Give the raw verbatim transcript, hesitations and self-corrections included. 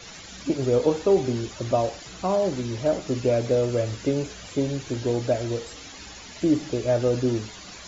It will also be about how we held together when things seemed to go backwards, if they ever do.